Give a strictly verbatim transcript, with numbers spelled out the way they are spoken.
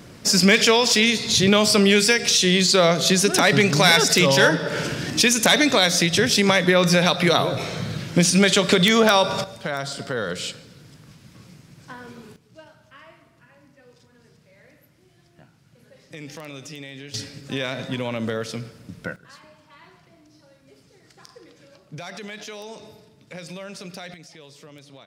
Missus Mitchell, she, she knows some music. She's, uh, she's a typing class teacher. She's a typing class teacher. She might be able to help you out. Missus Mitchell, could you help Pastor Parrish? Um, well, I, I don't want to embarrass him. In front of the teenagers? Yeah, you don't want to embarrass him? Embarrass. I have been showing Mister Doctor Mitchell. Doctor Mitchell has learned some typing skills from his wife.